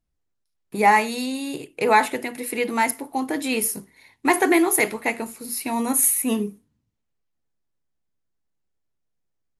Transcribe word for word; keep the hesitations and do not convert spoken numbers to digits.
E aí, eu acho que eu tenho preferido mais por conta disso. Mas também não sei por que é que eu funciono assim.